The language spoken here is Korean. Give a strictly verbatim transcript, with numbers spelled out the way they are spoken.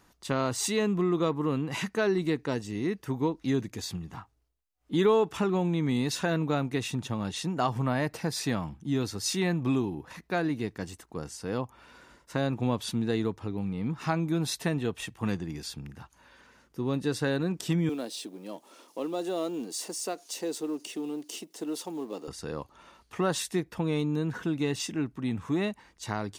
자, 씨엔블루가 부른 헷갈리게까지 두 곡 이어듣겠습니다. 일오팔공님이 사연과 함께 신청하신 나훈아의 테스형, 이어서 씨엔블루 헷갈리게까지 듣고 왔어요. 사연 고맙습니다. 일오팔공님. 항균 스탠즈 없이 보내드리겠습니다. 두 번째 사연은 김유나 씨군요. 얼마 전 새싹 채소를 키우는 키트를 선물 받았어요. 플라스틱 통에 있는 흙에 씨를 뿌린 후에 잘